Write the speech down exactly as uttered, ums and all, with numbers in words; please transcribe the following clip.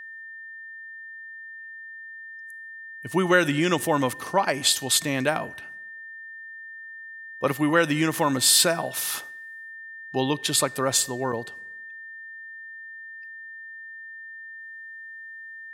If we wear the uniform of Christ, we'll stand out. But if we wear the uniform of self, we'll look just like the rest of the world.